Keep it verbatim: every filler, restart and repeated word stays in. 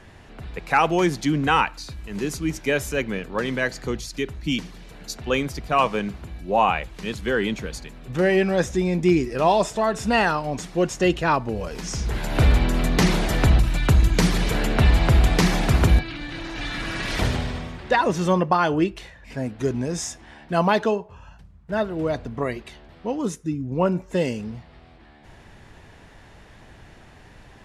The Cowboys do not. In this week's guest segment, running backs coach Skip Peete explains to Calvin why, and it's very interesting. Very interesting indeed. It all starts now on Sports Day Cowboys. Dallas is on the bye week, thank goodness. Now, Michael, now that we're at the break, what was the one thing